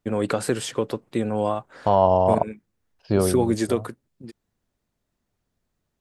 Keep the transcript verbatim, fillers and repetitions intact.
いうのを活かせる仕事っていうのは、うああ、ん、強いすごくんですね。持続